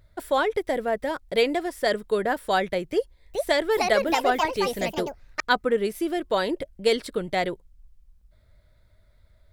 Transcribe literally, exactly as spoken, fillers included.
ఒక ఫాల్ట్ తర్వాత రెండవ సర్వ్ కూడా ఫాల్ట్ అయితే సర్వర్ డబుల్ ఫాల్ట్ చేసినట్టు, అప్పుడు రిసీవర్ పాయింట్ గెలుచుకుంటారు.